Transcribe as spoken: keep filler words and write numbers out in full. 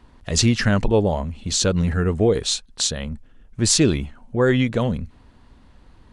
As he trampled along, he suddenly heard a voice saying, "Vasily, where are you going?"